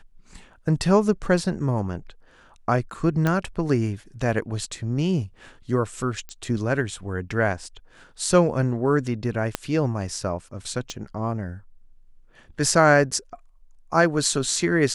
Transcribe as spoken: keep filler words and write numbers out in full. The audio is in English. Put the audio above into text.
Until the present moment, I could not believe that it was to me your first two letters were addressed, so unworthy did I feel myself of such an honor. Besides, I was so serious